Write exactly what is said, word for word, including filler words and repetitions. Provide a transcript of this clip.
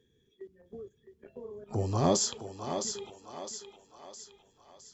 у нас у нас у нас у нас